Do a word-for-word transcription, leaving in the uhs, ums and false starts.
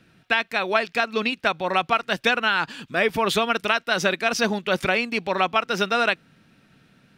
Ataca Wildcat Lunita por la parte externa. May for Summer trata de acercarse junto a Extra Indy por la parte central de la